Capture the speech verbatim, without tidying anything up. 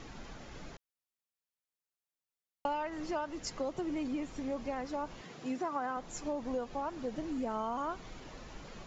Şu anda çikolata bile yiyesim yok yani, şu an insan hayatı sorguluyor falan dedim ya.